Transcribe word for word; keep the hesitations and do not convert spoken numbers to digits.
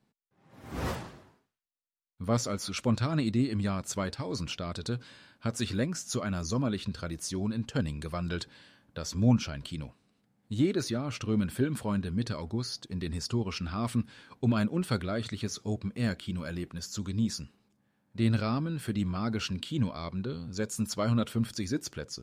Was als spontane Idee im Jahr zweitausend startete, hat sich längst zu einer sommerlichen Tradition in Tönning gewandelt, das Mondscheinkino. Jedes Jahr strömen Filmfreunde Mitte August in den historischen Hafen, um ein unvergleichliches Open-Air-Kinoerlebnis zu genießen. Den Rahmen für die magischen Kinoabende setzen zweihundertfünfzig Sitzplätze